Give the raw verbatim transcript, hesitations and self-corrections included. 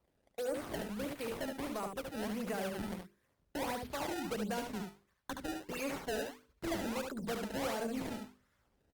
ਉਸ ਕਰਦੇ ਚੇਤਨ ਤੇ ਵਾਪਸ ਨਹੀਂ ਜਾ ਰਹੇ ਹਨ। ਪਲੇਟਫਾਰਮ ਗੰਦਾ ਸੀ ਅਤੇ ਪੇਟ ਤੋਂ ਭਿਆਨਕ ਬਦਬੂ ਆ ਰਹੀ ਸੀ।